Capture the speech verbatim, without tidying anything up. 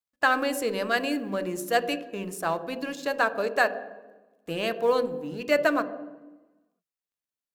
तामीळ सिनेमांनी मनीसजातीक हिणसावपी दृश्यां दाखयतात तें पळोवन वीट येता म्हाका.